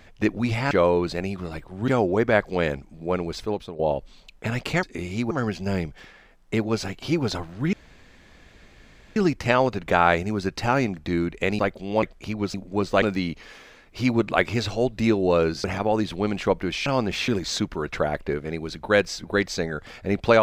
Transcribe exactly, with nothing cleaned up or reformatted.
that we had shows, and he was like, real way back when, when it was Phillips and Wall. And I can't, he remember his name. It was like, he was a really, really talented guy, and he was an Italian dude, and he like one, he was, was like one of the, he would, like, his whole deal was to have all these women show up to his show, and they're really super attractive, and he was a great, great singer, and he'd play all